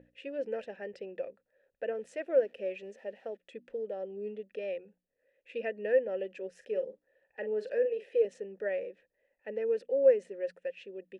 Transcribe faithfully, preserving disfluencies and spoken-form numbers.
She was not a hunting dog, but on several occasions had helped to pull down wounded game. She had no knowledge or skill, and was only fierce and brave, and there was always the risk that she would be